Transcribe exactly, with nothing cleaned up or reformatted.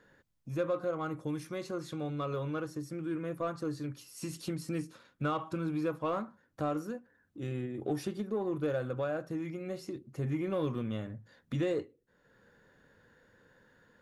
Size bakarım, hani konuşmaya çalışırım onlarla. Onlara sesimi duyurmaya falan çalışırım. Ki siz kimsiniz? Ne yaptınız bize falan tarzı. Ee, o şekilde olurdu herhalde. Bayağı tedirginleştir tedirgin olurdum yani. Bir de